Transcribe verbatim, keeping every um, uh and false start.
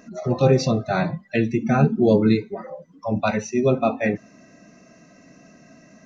Fruto horizontal, vertical u oblicua, con parecido al papel.